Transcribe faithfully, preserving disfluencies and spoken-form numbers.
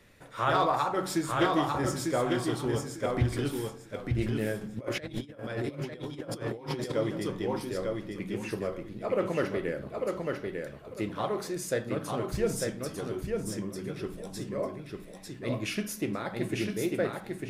Hardux, ja, aber Hardux ist Hardux, wirklich, das ist, glaube ich, so, so ein Begriff, ein Begriff, wahrscheinlich jeder, weil jeder Branche ist, glaube ich, den, dem ist, glaube ich, den Begriff schon mal begegnet. Aber da kommen wir später ja noch. Aber da kommen wir später ja noch. Den Hardux ist seit neunzehnhundertvierundsiebzig, also schon fünfzig Jahre, eine geschützte Marke für den weltweit